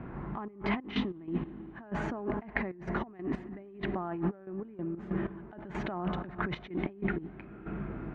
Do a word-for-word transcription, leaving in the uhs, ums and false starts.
Unintentionally, her song echoes comments made by Rowan Williams at the start of Christian Aid Week.